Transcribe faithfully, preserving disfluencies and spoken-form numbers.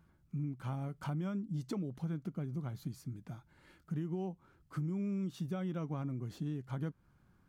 음, 가, 가면 이 점 오 퍼센트까지도 갈 수 있습니다. 그리고 금융시장이라고 하는 것이 가격